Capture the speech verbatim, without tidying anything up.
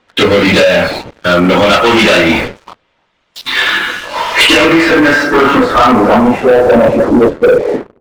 toho lidé mnoho napovídají. Chtěl bych se dnes společně s vámi zamýšlet o našich úspěchech.